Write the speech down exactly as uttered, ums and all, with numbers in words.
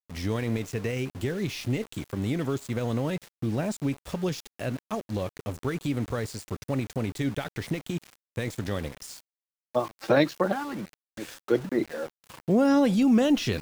Joining me today, Gary Schnittke from the University of Illinois, who last week published an outlook of break-even prices for twenty twenty-two. Doctor Schnittke, thanks for joining us. Well, thanks for having me. It's good to be here. Well, you mentioned